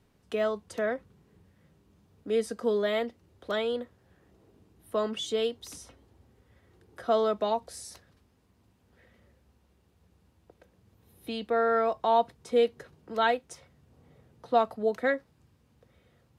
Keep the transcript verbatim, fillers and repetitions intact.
Gelter, Musical Land, Plane, Foam Shapes, Color Box, Fiber Optic Light, Clock Walker,